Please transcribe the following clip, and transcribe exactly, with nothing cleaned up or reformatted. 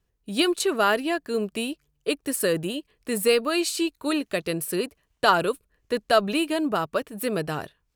یِم چھِ واریاہ قۭمتی اقتصٲدی تہٕ زیبٲئشی کُلۍ کَٹٮ۪ن سۭتۍ تعارُف تہٕ تبلیغن باپتھ ذمہٕ دار۔